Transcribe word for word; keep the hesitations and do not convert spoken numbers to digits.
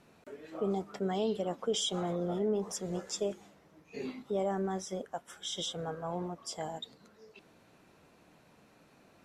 binatuma yongera kwishimana nyuma y'iminsi mike yari amaze apfushije mama we umubyara